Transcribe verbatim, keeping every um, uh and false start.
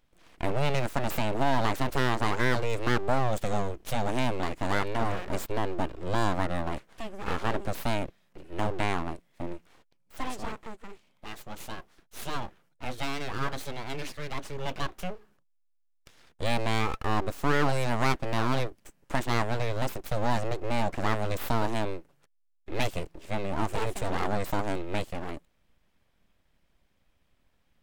And we ain't even from the same hood. Like, sometimes, like, I leave my bros to go chill with him, like, cause I know it's nothing but love right there, like, exactly. one hundred percent, no doubt, like, for me. That's, like, that's what's up. So, is there any artists in the industry that you look up to? Yeah, man, uh, before I was even rapping, the only person I really listened to was Meek Mill, cause I really saw him make it, you feel me, off of YouTube, I really saw him make it, like,